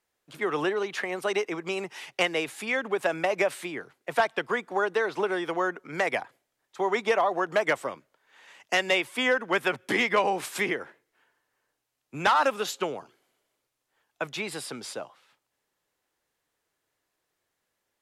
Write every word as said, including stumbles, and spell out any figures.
If you were to literally translate it, it would mean, and they feared with a mega fear. In fact, the Greek word there is literally the word mega. It's where we get our word mega from. And they feared with a big old fear. Not of the storm, of Jesus himself.